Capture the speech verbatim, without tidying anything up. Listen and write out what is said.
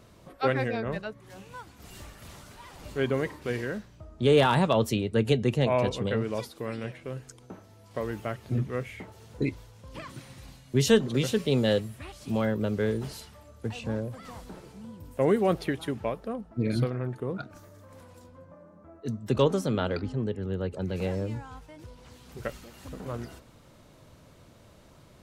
Okay, okay, here, okay, no? That's good. Wait, don't make a play here. Yeah, yeah, I have ulti. They can't, they can't oh, catch okay, me. Okay, we lost Gwen actually. Probably back to the brush. We should, we should be mid. More members, for sure. Don't we want tier two bot though? Yeah. seven hundred gold. The gold doesn't matter. We can literally like end the game. Okay.